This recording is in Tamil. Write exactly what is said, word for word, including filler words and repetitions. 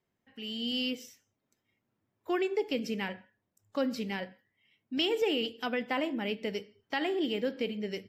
ப்ளீஸ். குனிந்து கெஞ்சினாள், கொஞ்சினாள். மேஜையை அவள் தலை மறைத்தது. தலையில் ஏதோ தெரிந்தது.